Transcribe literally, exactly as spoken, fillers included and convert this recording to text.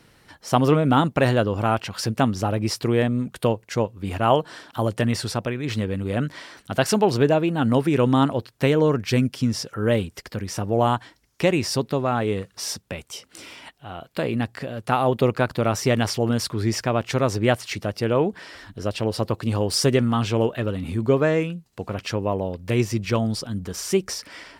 Samozrejme mám prehľad o hráčoch, sem tam zaregistrujem, kto čo vyhral, ale tenisu sa príliš nevenujem. A tak som bol zvedavý na nový román od Taylor Jenkins Reid, ktorý sa volá Kerry Sotová je späť. To je inak tá autorka, ktorá si aj na Slovensku získava čoraz viac čitateľov. Začalo sa to knihou Sedem manželov Evelyn Hugovej, pokračovalo Daisy Jones and the Six,